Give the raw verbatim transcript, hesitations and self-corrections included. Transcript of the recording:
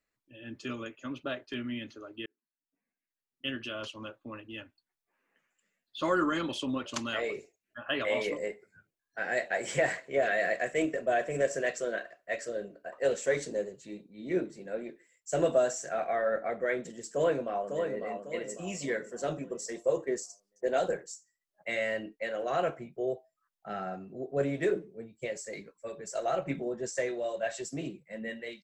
until it comes back to me, until I get energized on that point again. Sorry to ramble so much on that. Hey, hey, hey I, I, yeah, yeah, I, I think that, but I think that's an excellent, excellent illustration there that you, you use. You know, you, some of us, our, our brains are just going a mile, going and, a mile, and, going and it's mile. easier for some people to stay focused than others. And, and a lot of people, um, what do you do when you can't stay focused? A lot of people will just say, well, that's just me. And then they